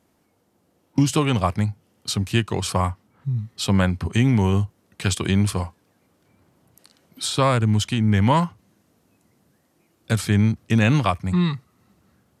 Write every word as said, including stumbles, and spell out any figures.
udstukket en retning, som Kierkegaards far, mm. som man på ingen måde kan stå inden for, så er det måske nemmere at finde en anden retning. Mm.